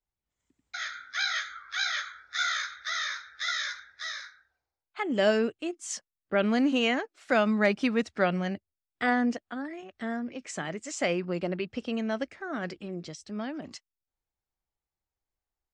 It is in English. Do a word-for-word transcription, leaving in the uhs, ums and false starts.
Hello, it's Bronwyn here from Reiki with Bronwyn, and I am excited to say we're going to be picking another card in just a moment.